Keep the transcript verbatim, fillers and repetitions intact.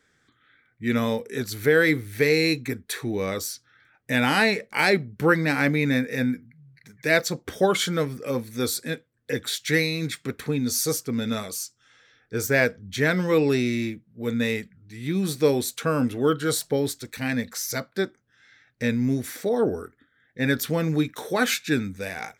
You know, it's very vague to us. And I I bring that, I mean, and, and that's a portion of, of this exchange between the system and us, is that generally when they use those terms, we're just supposed to kind of accept it and move forward. And it's when we question that